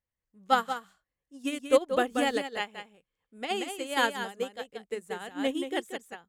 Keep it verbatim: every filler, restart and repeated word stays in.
واہ، یہ تو بڑھیا لگتا ہے! میں اسے آزمانے کا انتظار نہیں کر سکتا۔